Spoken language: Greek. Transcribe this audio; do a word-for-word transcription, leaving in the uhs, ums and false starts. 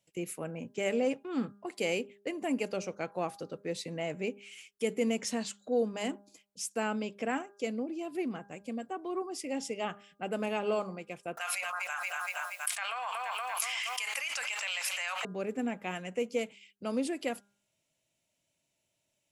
η φωνή και λέει «Οκ, okay, δεν ήταν και τόσο κακό αυτό το οποίο συνέβη» και την εξασκούμε στα μικρά καινούρια βήματα και μετά μπορούμε σιγά σιγά να τα μεγαλώνουμε και αυτά τα βήματα. Καλό, καλό. Και τρίτο και τελευταίο που μπορείτε να κάνετε και νομίζω και αυτό